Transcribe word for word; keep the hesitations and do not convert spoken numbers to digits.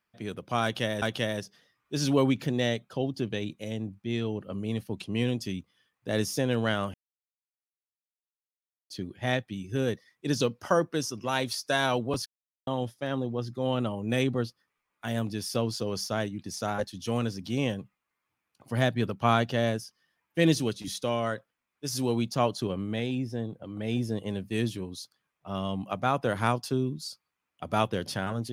Hill, the podcast. podcast. This is where we connect, cultivate, and build a meaningful community that is centered around to Happy Hood. It is a purpose, a lifestyle. What's going on, family? What's going on, neighbors? I am just so, so excited you decide to join us again for Happy Hood, the podcast. Finish what you start. This is where we talk to amazing, amazing individuals um, about their how-tos, about their challenges,